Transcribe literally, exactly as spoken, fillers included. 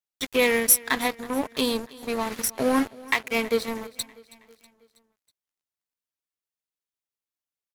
precarious, and had no aim beyond his own aggrandizement.